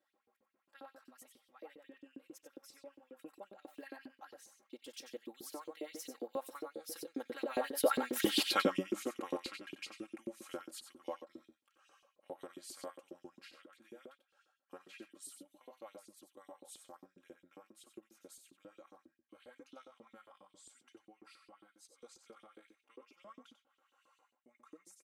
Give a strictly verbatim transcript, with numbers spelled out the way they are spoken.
Da kann man sich weiterbilden, Inspiration von Grund auf lernen, alles. Die Digital Do's Days in Oberfranken sind mittlerweile zu einem Pflichttermin für deutsche Digital Do-Fans geworden. Organisator Munch erklärt, manche Besucher reisen sogar aus fernen Ländern zu dem Festival an. Händler haben wir aus Südtirol, Schweiz, Österreich, Deutschland und Künstler